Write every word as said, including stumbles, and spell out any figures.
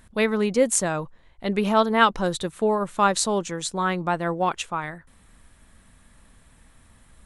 Waverley did so, and beheld an outpost of four or five soldiers lying by their watchfire.